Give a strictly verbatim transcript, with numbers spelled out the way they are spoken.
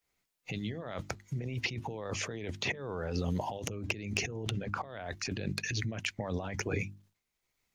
In Europe, many people are afraid of terrorism, although getting killed in a car accident is much more likely.